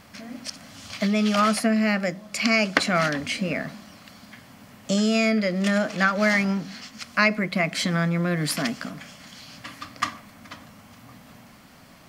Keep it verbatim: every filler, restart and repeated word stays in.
And then you also have a tag charge here. And a no, not wearing eye protection on your motorcycle.